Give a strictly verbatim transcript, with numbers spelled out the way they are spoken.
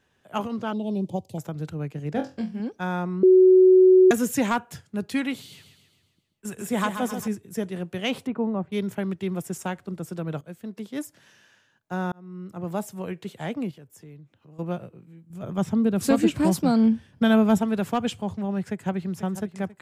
Auch unter anderem im Podcast haben sie darüber geredet. Mhm. Ähm, also sie hat natürlich, sie, sie hat was, also sie, sie hat ihre Berechtigung auf jeden Fall mit dem, was sie sagt und dass sie damit auch öffentlich ist. Ähm, aber was wollte ich eigentlich erzählen? Worüber, was haben wir davor Sophie besprochen? Passmann. Nein, aber was haben wir davor besprochen, warum ich gesagt habe, ich im Sunset Club